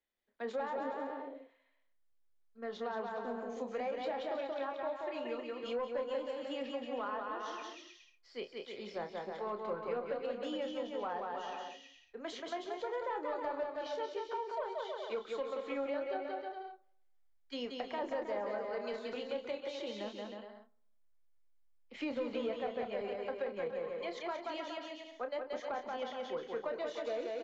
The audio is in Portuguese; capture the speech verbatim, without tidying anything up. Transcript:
Mas lá, mas lá o fevereiro já estou a entrar para o frio. E eu apanhei dias nublados. Sim, exato, para o outono. Eu apanhei dias nublados. Mas, mas, mas não para nada, eu andava de t-shirt e calções. Eu que sou uma friorenta. Tive a casa dela, a minha sobrinha tem piscina. Fiz um dia que apanhei, apanhei. Nesses quatro dias, quando é que os quatro dias depois? Foi quando eu cheguei,